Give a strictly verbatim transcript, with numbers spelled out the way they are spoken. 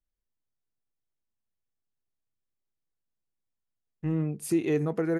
Mm, sí, eh, no perder